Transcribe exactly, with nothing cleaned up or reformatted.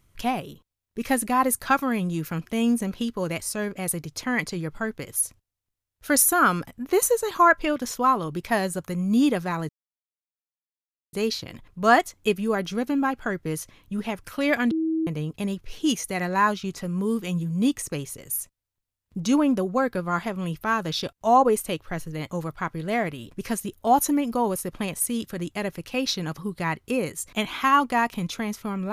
okay, because God is covering you from things and people that serve as a deterrent to your purpose. For some, this is a hard pill to swallow because of the need of validation. But if you are driven by purpose, you have clear understanding and a peace that allows you to move in unique spaces. Doing the work of our Heavenly Father should always take precedent over popularity, because the ultimate goal is to plant seed for the edification of who God is and how God can transform lives.